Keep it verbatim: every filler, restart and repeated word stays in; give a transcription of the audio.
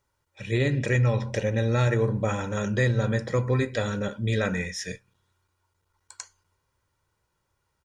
Rientra inoltre nell'area urbana della metropolitana milanese.